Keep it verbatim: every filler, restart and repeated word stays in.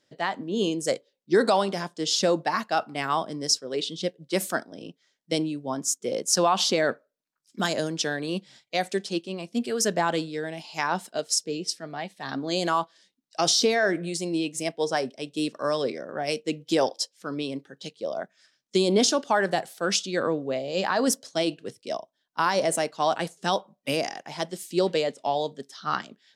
That means that you're going to have to show back up now in this relationship differently than you once did. So I'll share my own journey after taking, I think it was about a year and a half of space from my family. And I'll I'll share using the examples I, I gave earlier, right? The guilt for me in particular. The initial part of that first year away, I was plagued with guilt. I, as I call it, I felt bad. I had the feel bads all of the time.